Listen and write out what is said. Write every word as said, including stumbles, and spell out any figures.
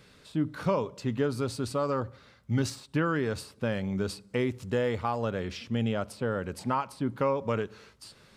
Sukkot, he gives us this other mysterious thing, this eighth day holiday, Shmini Atzeret. It's not Sukkot, but it's